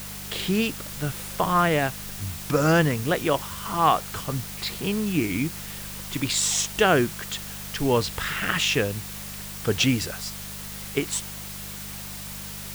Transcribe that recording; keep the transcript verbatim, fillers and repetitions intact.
Keep the fire burning. Let your heart continue to be stoked towards passion for Jesus. It's